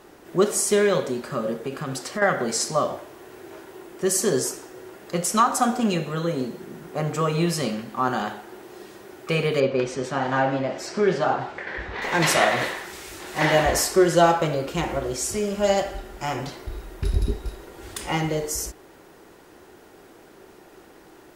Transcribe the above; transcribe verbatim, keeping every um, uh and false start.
With serial decode, it becomes terribly slow. This is, it's not something you'd really enjoy using on a day-to-day basis, and I mean, it screws up. I'm sorry. And then it screws up and you can't really see it, and, and it's